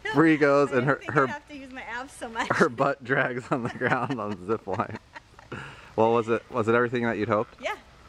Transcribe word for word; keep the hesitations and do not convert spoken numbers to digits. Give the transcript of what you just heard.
Bree goes and her her, I have to use my abs so much. Her butt drags on the ground on the zip line. Well, was it was it everything that you'd hoped? Yeah.